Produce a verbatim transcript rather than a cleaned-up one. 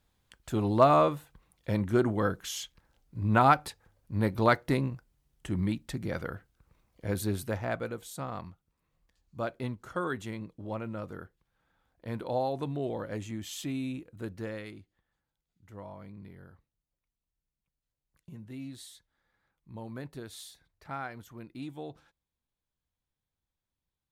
to love and good works, not neglecting to meet together, as is the habit of some, but encouraging one another, and all the more as you see the day drawing near. In these momentous times when evil